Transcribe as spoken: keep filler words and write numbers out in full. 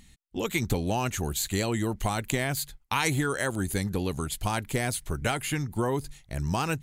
Looking to launch or scale your podcast? I Hear Everything delivers podcast production, growth, and monetization